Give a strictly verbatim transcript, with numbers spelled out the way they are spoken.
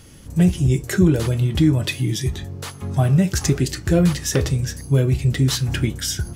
making it cooler when you do want to use it. My next tip is to go into settings where we can do some tweaks.